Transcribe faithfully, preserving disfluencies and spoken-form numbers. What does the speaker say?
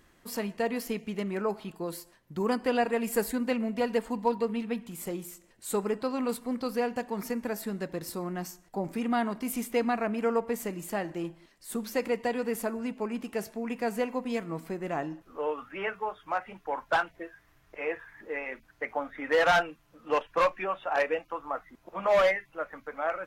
sanitarios y epidemiológicos durante la realización del Mundial de Fútbol dos mil veintiséis, sobre todo en los puntos de alta concentración de personas, confirma a Notisistema Ramiro López Elizalde, subsecretario de Salud y Políticas Públicas del Gobierno Federal. Los riesgos más importantes es eh, se consideran los propios a eventos masivos. Uno es las enfermedades